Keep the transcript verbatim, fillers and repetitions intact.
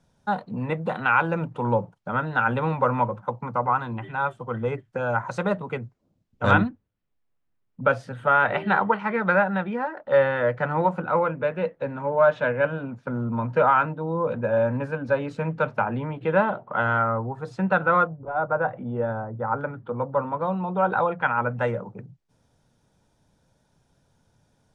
نبدأ نعلم الطلاب، تمام، نعلمهم برمجة بحكم طبعا ان احنا في كلية آه، حاسبات وكده. حلو. تمام. بس فاحنا اول حاجة بدأنا بيها آه، كان هو في الاول بادئ ان هو شغال في المنطقة عنده، ده نزل زي سنتر تعليمي كده، آه، وفي السنتر دوت بقى بدأ ي- يعلم الطلاب برمجة، والموضوع الاول كان على الضيق وكده.